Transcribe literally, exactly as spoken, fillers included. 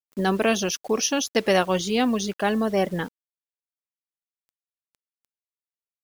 nombrosos cursos de pedagogia musical moderna.